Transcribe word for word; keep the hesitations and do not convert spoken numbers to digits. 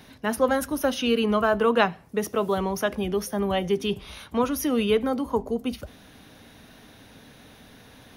Na Slovensku sa šíri nová droga. Bez problémov sa k nej dostanú aj deti. Môžu si ju jednoducho kúpiť v